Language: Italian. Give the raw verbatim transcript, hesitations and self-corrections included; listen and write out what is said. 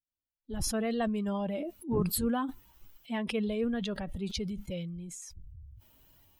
La sorella minore, Ursula, è anche lei una giocatrice di tennis.